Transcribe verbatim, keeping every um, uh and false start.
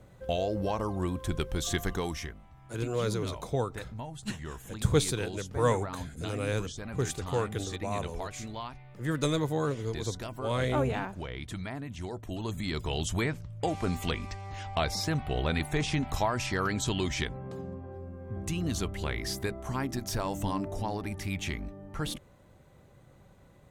all water route to the Pacific Ocean. I didn't realize it was a cork. I twisted it and it broke, and then I had to push the cork into the bottle. Which, have you ever done that before? With a wine? Oh, yeah. Way to manage your pool of vehicles with OpenFleet, a simple and efficient car-sharing solution. Dean is a place that prides itself on quality teaching, personal